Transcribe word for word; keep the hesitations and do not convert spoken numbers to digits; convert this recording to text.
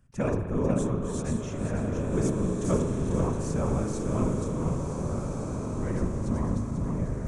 Tell those who sent you that whisper, tell the rock, sell us,